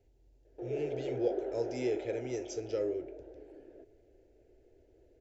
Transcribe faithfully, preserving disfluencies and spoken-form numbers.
Moonbeam Walk L D A Academy and Senja Road